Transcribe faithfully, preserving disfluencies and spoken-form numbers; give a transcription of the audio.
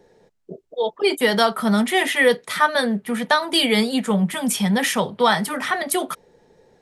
我会觉得，可能这是他们就是当地人一种挣钱的手段，就是他们就